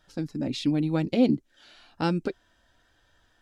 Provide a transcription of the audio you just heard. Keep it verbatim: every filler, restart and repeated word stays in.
information when you went in. Um, but